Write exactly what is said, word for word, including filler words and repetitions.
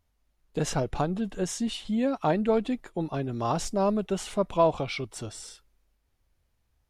Deshalb handelt es sich hier eindeutig um eine Maßnahme des Verbraucherschutzes.